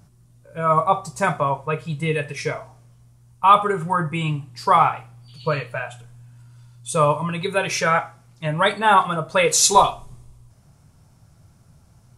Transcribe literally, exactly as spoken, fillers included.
uh, up to tempo like he did at the show. Operative word being try to play it faster. So I'm going to give that a shot. And right now I'm going to play it slow.